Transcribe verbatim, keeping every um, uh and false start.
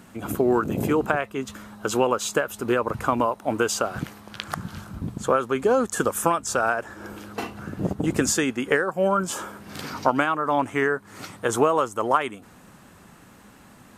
for the fuel package, as well as steps to be able to come up on this side. So as we go to the front side, you can see the air horns are mounted on here, as well as the lighting.